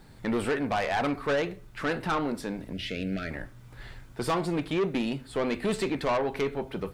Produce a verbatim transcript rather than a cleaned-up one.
and was written by Adam Craig, Trent Tomlinson, and Shane Miner. The song's in the key of B, so on the acoustic guitar we'll capo up to the